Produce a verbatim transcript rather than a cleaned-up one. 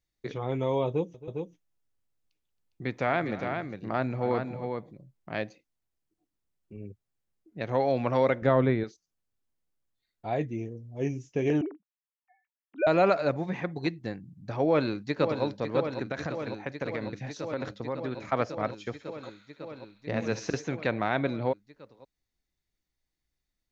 مش معناه ان هو طفل طفل. بيتعامل بيتعامل مع ان هو مع ان هو ابنه عادي. مم. يعني هو امال هو رجعه ليه يا اسطى؟ عادي عايز يستغل. لا لا لا ابوه بيحبه جدا، ده هو ال... دي كانت غلطه. الواد كان دخل في الحته اللي كان بيتحسب فيها الاختبار دي واتحبس ما عرفش يخرج. يعني زي السيستم كان معامل ان هو